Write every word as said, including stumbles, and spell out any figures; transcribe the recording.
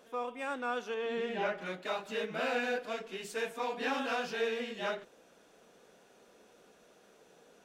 fort bien nager. Il n'y a que le quartier maître qui sait fort bien nager. Il y a